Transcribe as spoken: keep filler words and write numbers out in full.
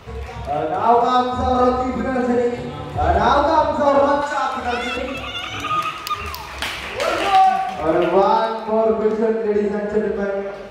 Nào các sorot di final sini. Nào các sorot sa final sini. One more question, ladies and gentlemen.